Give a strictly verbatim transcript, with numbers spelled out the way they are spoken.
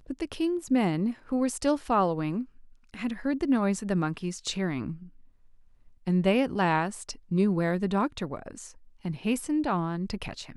But the king's men, who were still following, had heard the noise of the monkeys cheering, and they at last knew where the doctor was, and hastened on to catch him.